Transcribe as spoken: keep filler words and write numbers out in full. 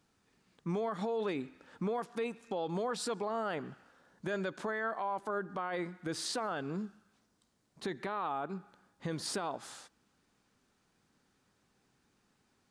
more holy, more faithful, more sublime than the prayer offered by the Son to God himself.